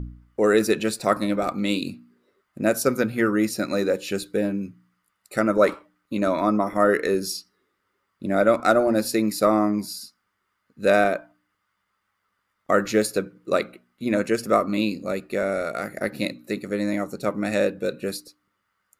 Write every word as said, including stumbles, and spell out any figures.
or is it just talking about me? And that's something here recently that's just been kind of like, you know, on my heart is, you know, I don't, I don't want to sing songs that are just a, like, you know, just about me. Like, uh, I, I can't think of anything off the top of my head, but just,